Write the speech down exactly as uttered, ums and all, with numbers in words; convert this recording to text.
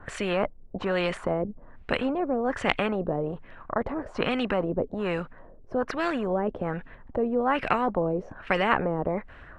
see it, Julius said, but he never looks at anybody, or talks to anybody but you, so it's well you like him, though you like all boys, for that matter.